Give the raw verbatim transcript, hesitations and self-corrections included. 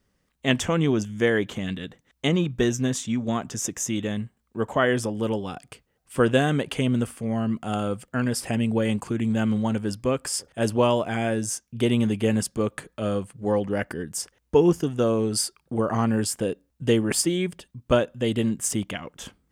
Antonio was very candid. Any business you want to succeed in requires a little luck. For them, it came in the form of Ernest Hemingway including them in one of his books, as well as getting in the Guinness Book of World Records. Both of those were honors that they received, but they didn't seek out.